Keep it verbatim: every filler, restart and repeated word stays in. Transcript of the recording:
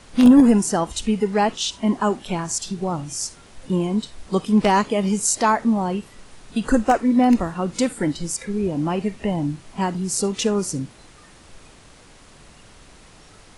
He knew himself to be the wretch and outcast he was, and, looking back at his start in life, he could but remember how different his career might have been had he so chosen.